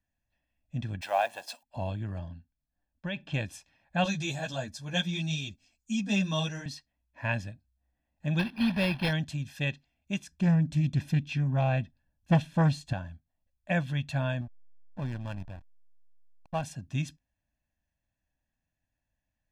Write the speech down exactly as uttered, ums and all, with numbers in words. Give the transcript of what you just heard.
into a drive that's all your own. Brake kits, L E D headlights, whatever you need, eBay Motors has it. And with eBay Guaranteed Fit, it's guaranteed to fit your ride the first time, every time, or your money back. Plus, at these